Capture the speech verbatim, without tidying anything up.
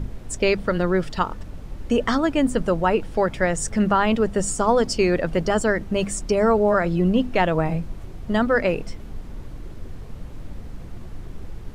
escape from the rooftop. The elegance of the white fortress combined with the solitude of the desert makes Darawar a unique getaway. Number eight.